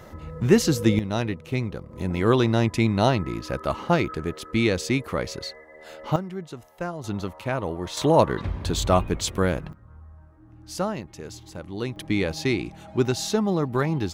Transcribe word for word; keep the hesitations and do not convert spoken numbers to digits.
This is the United Kingdom in the early nineteen nineties at the height of its B S E crisis. Hundreds of thousands of cattle were slaughtered to stop its spread. Scientists have linked B S E with a similar brain disease